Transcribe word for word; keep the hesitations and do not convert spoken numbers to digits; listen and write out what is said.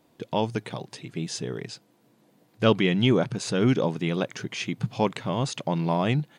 of the Cult T V series. There'll be a new episode of the Electric Sheep podcast online